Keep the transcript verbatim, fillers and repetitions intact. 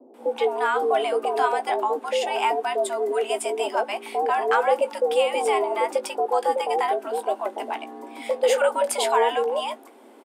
না হলেও কিন্তু আমাদের অবশ্যই একবার চোখ বুলিয়ে যেতেই হবে, কারণ আমরা কিন্তু কেউই জানি না যে ঠিক কোথা থেকে তারা প্রশ্ন করতে পারে। তো শুরু করছে স্বরালোপ নিয়ে।